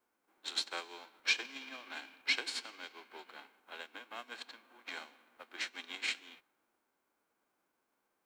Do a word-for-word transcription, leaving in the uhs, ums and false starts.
zostało przemienione przez samego Boga, ale my mamy w tym udział, abyśmy nieśli